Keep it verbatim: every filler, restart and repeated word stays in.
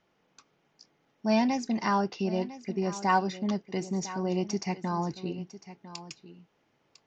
Land has been allocated for the establishment of business related to technology.